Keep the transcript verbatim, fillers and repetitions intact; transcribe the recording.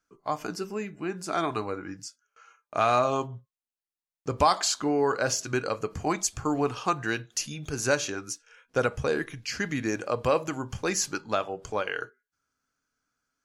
offensively wins. I don't know what it means. Um, the box score estimate of the points per one hundred team possessions that a player contributed above the replacement level player.